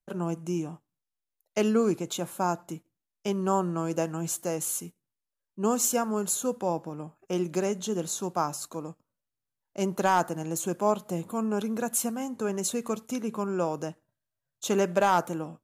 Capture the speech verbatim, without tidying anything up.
è Dio. È Lui che ci ha fatti e non noi da noi stessi. Noi siamo il suo popolo e il gregge del suo pascolo. Entrate nelle sue porte con ringraziamento e nei suoi cortili con lode. Celebratelo